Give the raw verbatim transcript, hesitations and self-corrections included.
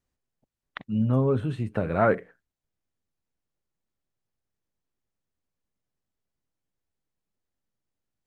No, eso sí está grave.